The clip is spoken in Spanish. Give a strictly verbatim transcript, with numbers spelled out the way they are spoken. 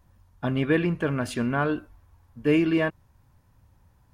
A nivel internacional, Dalian